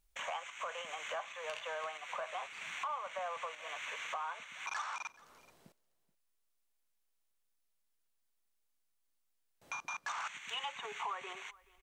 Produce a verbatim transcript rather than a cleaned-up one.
Transporting industrial drilling equipment. All available units respond. Units reporting.